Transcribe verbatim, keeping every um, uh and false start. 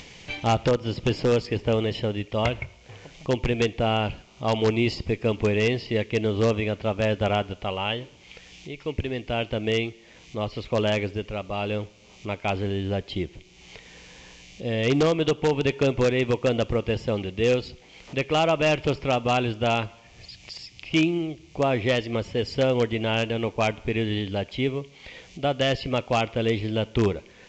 a todas as pessoas que estão neste auditório, cumprimentar ao munícipe campoerense e a quem nos ouvem através da Rádio Atalaia, e cumprimentar também nossos colegas de trabalho na Casa Legislativa. É, em nome do povo de Camporém, invocando a proteção de Deus, declaro abertos os trabalhos da quinquagésima sessão ordinária no quarto período legislativo da décima quarta legislatura.